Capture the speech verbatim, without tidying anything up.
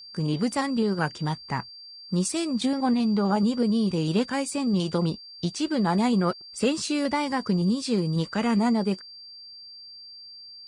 区に部残留が決まった。にせんじゅうごねん度はに部にいで入れ替え戦に挑み、いち部なないの専修大学ににじゅうにからななで